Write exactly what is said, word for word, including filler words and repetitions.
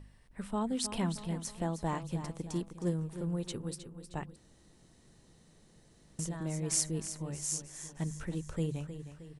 Her father's countenance fell back into the deep gloom from which it was but of Mary's sweet voice and pretty pleading.